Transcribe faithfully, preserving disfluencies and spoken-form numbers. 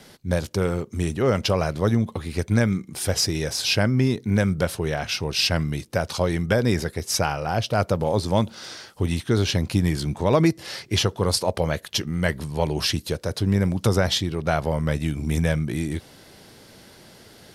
Mert uh, mi egy olyan család vagyunk, akiket nem feszélyez semmi, nem befolyásol semmi. Tehát ha én benézek egy szállást, általában az van, hogy így közösen kinézünk valamit, és akkor azt apa meg, megvalósítja. Tehát, hogy mi nem utazási irodával megyünk, mi nem